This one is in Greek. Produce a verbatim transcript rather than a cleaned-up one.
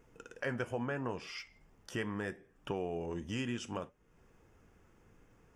ενδεχομένως και με το γύρισμα